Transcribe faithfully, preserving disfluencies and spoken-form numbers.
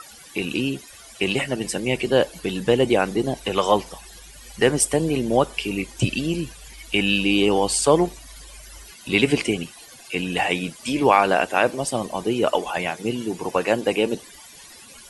الايه اللي احنا بنسميها كده بالبلدي عندنا الغلطة. ده مستني الموكل التقيل اللي يوصله لليفل تاني، اللي هيديله على اتعاب مثلا قضية او هيعمل له بروباجندا جامد